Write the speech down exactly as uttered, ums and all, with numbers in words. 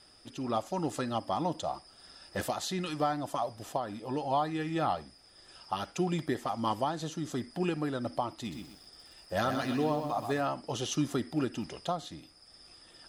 tu la fono whainga palota, e whaasino i vaenga wha upu whai, o loo ai ai ai, a tuli pe wha mawai se sui whai pule maila na pati, e anga iloa ma avea o se sui whai pule tuto tasi.